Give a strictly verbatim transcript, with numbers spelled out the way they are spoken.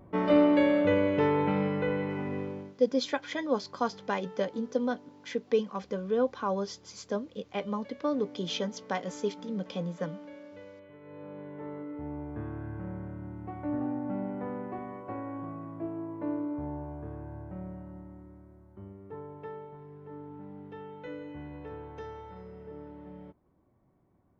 The disruption was caused by the intermittent tripping of the rail power system at multiple locations by a safety mechanism.